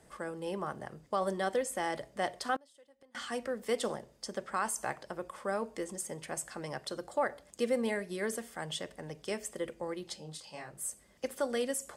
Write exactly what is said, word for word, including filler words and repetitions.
Crow name on them, while another said that Thomas should have been hyper-vigilant to the prospect of a Crow business interest coming up to the court, given their years of friendship and the gifts that had already changed hands. It's the latest